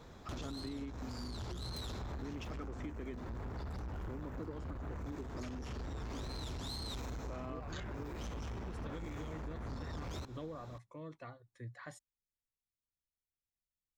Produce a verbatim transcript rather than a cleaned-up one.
عشان دي دي مش حاجة بسيطة جدا، وهم ابتدوا أصلا في تطوير والكلام ده. ف نستغل الاي اي ده ان احنا ندور على افكار تحسن